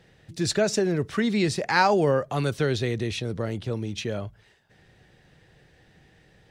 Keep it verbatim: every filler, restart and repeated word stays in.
Discussed it in a previous hour on the Thursday edition of the Brian Kilmeade Show.